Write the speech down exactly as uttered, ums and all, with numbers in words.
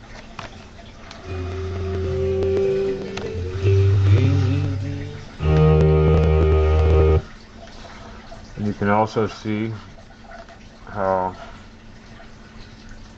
And you can also see how